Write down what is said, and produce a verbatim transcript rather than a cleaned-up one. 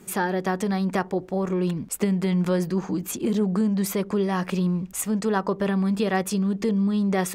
S-a arătat înaintea poporului, stând în văzduhuți, rugându-se cu lacrimi. Sfântul acoperământ era ținut în mâini deasupra